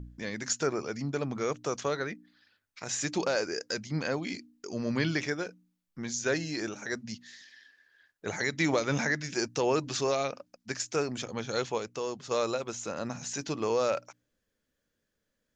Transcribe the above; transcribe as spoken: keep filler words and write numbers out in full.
يعني ديكستر القديم ده لما جربت اتفرج عليه حسيته أ- قديم قوي وممل كده، مش زي الحاجات دي. الحاجات دي وبعدين الحاجات دي اتطورت بسرعة. ديكستر مش مش عارف هو اتطور بسرعة لا، بس انا حسيته اللي هو